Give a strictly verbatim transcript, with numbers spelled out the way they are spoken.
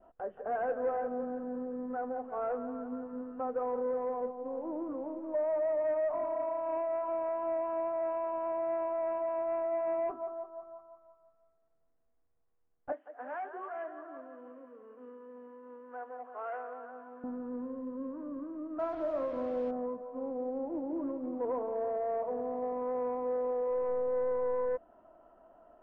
أشهد أن محمدا رسول الله. أشهد أن محمدا رسول الله.